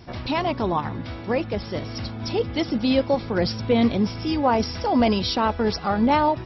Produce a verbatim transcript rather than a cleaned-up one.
panic alarm, brake assist. Take this vehicle for a spin and see why so many shoppers are now